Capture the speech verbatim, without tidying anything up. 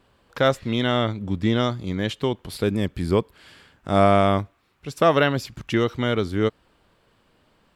каст мина година и нещо от последния епизод. А, през това време си почивахме, развивахме